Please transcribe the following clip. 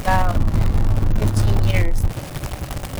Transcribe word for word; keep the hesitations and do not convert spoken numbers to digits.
about fifteen years.